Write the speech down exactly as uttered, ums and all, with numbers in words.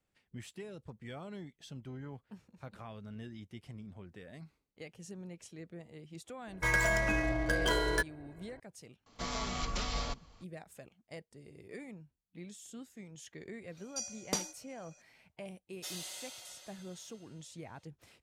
Mysteriet på Bjørnø, som du jo har gravet dig ned i det kaninhul der, ikke? Jeg kan simpelthen ikke slippe øh, historien, for det jo virker til, i hvert fald, at øh, øen, lille sydfynske ø, er ved at blive annekteret af øh, insekt, der hedder solens hjerte.